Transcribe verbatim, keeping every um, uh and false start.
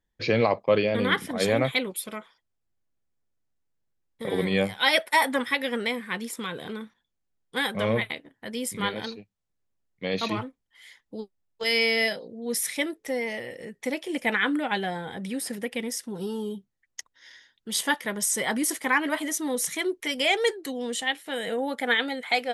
شاهين العبقري انا يعني عارفه ان شاهين معينة حلو بصراحه. آه، أغنية. أق- اقدم حاجه غناها حديث مع الانا. اقدم اه حاجه حديث مع الانا. ماشي ماشي. طبعا. و... و... وسخنت. التراك اللي كان عامله على ابي يوسف ده كان اسمه ايه؟ مش فاكره، بس ابي يوسف كان عامل واحد اسمه سخنت جامد، ومش عارفه هو كان عامل حاجه